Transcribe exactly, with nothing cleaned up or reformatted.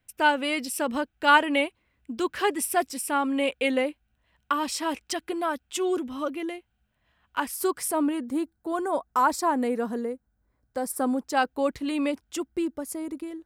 दस्तावेजसभक कारणेँ दुखद सच सामने अयलै, आशा चकनाचूर भऽ गेलै, आ सुख समृद्धिक कोनो आशा नहि रहलै तँ समूचा कोठलीमे चुप्पी पसरि गेल।